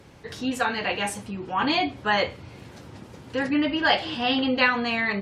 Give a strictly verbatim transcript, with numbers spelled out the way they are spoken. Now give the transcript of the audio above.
keys on it, I guess, if you wanted, but they're gonna be like hanging down there and